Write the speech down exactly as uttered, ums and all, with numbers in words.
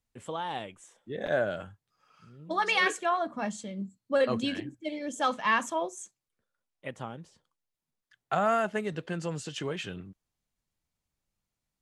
Flags. Yeah. Well, let me ask y'all a question. What okay. do you consider yourself assholes? At times. Uh, I think it depends on the situation.